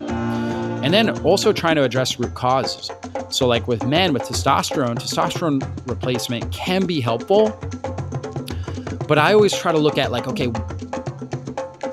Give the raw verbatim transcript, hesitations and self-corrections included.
And then also trying to address root causes. So like with men with testosterone, testosterone replacement can be helpful, but I always try to look at like, okay,